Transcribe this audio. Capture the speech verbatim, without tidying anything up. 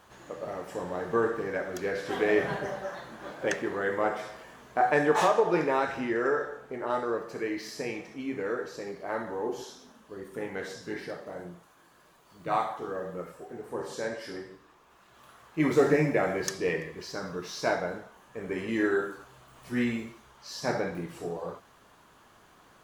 uh, for my birthday. That was yesterday. Thank you very much. Uh, and you're probably not here in honor of today's saint either, Saint Ambrose, very famous bishop and doctor of the in the fourth century. He was ordained on this day, December seventh, in the year three seventy-four.